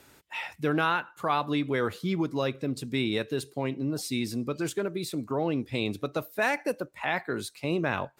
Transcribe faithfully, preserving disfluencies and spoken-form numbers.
they're not probably where he would like them to be at this point in the season, but there's going to be some growing pains. But the fact that the Packers came out